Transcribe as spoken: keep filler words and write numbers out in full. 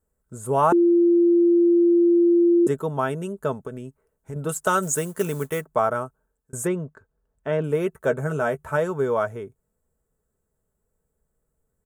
ज़्वार, जेको mining company Hindustan zinc limited पारां zinc ऐं लेड कढणु लाइ ठाहियो वियो आहे।